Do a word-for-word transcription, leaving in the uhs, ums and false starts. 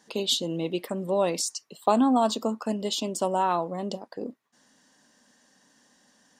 Application may become voiced if phonological conditions allow rendaku.